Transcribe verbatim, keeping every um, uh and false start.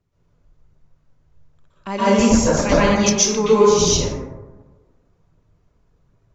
Алиса в стране чудовищ.